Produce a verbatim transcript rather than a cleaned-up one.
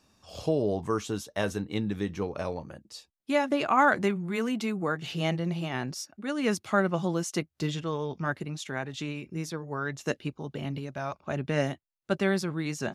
whole versus as an individual element. Yeah, they are. They really do work hand in hand, really as part of a holistic digital marketing strategy. These are words that people bandy about quite a bit, but there is a reason.